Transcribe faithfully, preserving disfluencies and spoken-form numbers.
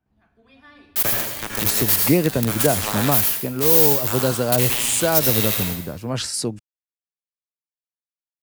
הוא סוגר את המקדש, ממש, כן? לא עבודה זרה לצד עבודת המקדש, ממש סוגר.